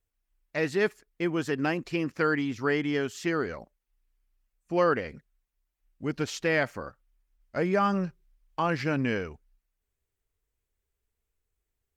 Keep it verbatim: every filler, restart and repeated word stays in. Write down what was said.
as if it was a nineteen thirties radio serial, flirting with a staffer, a young ingenue.